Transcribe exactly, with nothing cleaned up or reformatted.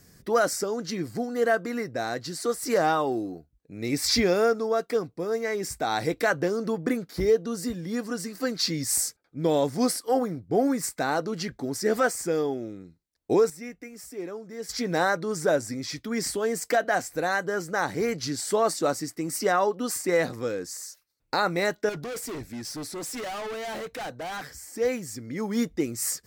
Situação de vulnerabilidade social. Neste ano, a campanha está arrecadando brinquedos e livros infantis, novos ou em bom estado de conservação. Os itens serão destinados às instituições cadastradas na rede socioassistencial do Servas. A meta do serviço social é arrecadar seis mil itens,